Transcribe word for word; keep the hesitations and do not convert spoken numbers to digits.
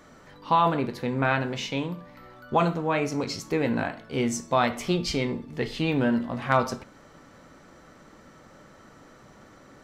Harmony between man and machine. One of the ways in which it's doing that is by teaching the human on how to